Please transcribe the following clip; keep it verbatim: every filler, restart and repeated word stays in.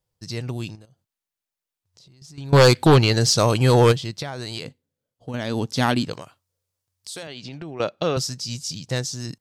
时间录音的，其实是因为过年的时候，因为我有些家人也回来我家里了嘛。虽然已经录了二十几集，但是